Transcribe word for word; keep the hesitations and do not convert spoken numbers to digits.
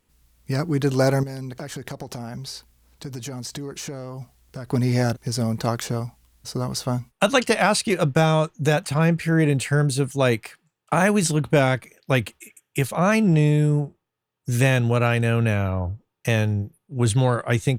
Yeah, we did Letterman actually a couple times. Did the Jon Stewart show back when he had his own talk show. So that was fun. I'd like to ask you about that time period in terms of like, I always look back, like if I knew then what I know now and was more, I think,